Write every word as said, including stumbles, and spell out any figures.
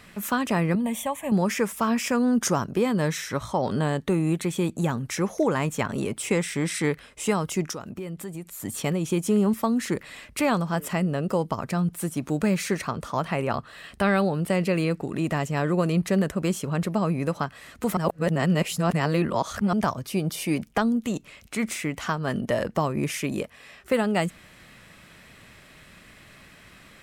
发展人们的消费模式发生转变的时候，那对于这些养殖户来讲也确实是需要去转变自己此前的一些经营方式，这样的话才能够保障自己不被市场淘汰掉。当然我们在这里也鼓励大家，如果您真的特别喜欢吃鲍鱼的话，不妨到越南的香岛郡去当地支持他们的鲍鱼事业。非常感谢